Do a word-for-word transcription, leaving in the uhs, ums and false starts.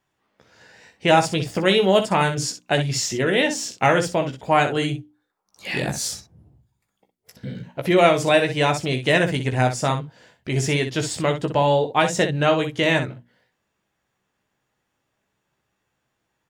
He asked me three more times, "Are you serious?" I responded quietly, "Yes." Hmm. A few hours later, he asked me again if he could have some because he had just smoked a bowl. I said no again.